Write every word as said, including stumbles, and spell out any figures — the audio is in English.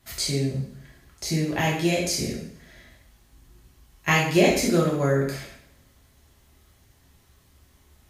to, to, I get to. I get to go to work